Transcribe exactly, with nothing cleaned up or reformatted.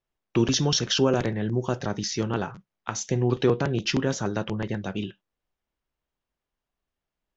Turismo sexualaren helmuga tradizionala, azken urteotan itxuraz aldatu nahian dabil.